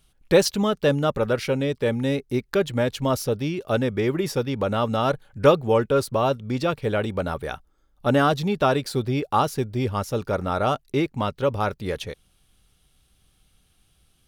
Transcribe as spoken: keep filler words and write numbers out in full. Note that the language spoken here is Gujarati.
ટેસ્ટમાં તેમના પ્રદર્શને તેમને એક જ મેચમાં સદી અને બેવડી સદી બનાવનાર ડગ વોલ્ટર્સ બાદ બીજા ખેલાડી બનાવ્યા અને આજની તારીખ સુધી આ સિદ્ધિ હાંસલ કરનારા એક માત્ર ભારતીય છે.